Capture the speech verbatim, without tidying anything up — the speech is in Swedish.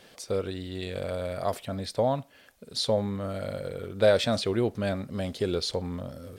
i Afghanistan som, där jag tjänstgjorde ihop med en, med en kille som